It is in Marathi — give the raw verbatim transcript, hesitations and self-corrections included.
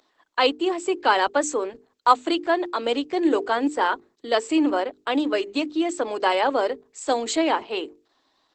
ऐतिहासिक काळापासून आफ्रिकन अमेरिकन लोकांचा लसींवर आणि वैद्यकीय समुदायावर संशय आहे.